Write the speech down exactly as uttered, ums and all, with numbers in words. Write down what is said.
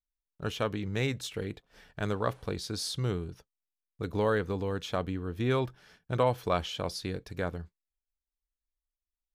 or shall be made straight, and the rough places smooth. The glory of the Lord shall be revealed, and all flesh shall see it together.